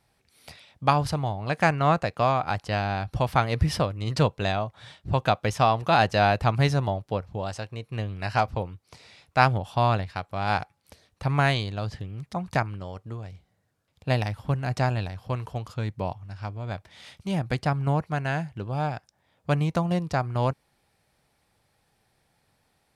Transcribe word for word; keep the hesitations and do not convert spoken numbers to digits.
เบาสมองแล้วกันเนาะแต่ก็อาจจะพอฟังเอพิโซดนี้จบแล้วพอกลับไปซ้อมก็อาจจะทำให้สมองปวดหัวสักนิดนึงนะครับผมตามหัวข้อเลยครับว่าทำไมเราถึงต้องจำโน้ตด้วยหลายๆคนอาจารย์หลายๆคนคงเคยบอกนะครับว่าแบบเนี่ยไปจำโน้ตมานะหรือว่าวันนี้ต้องเล่นจำโน้ต